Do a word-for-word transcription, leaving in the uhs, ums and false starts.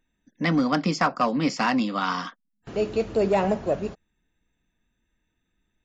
ในมื้อวันที่ยี่สิบเก้าเมษายนนี้ว่าได้เก็บตัวอย่างมากวดวิ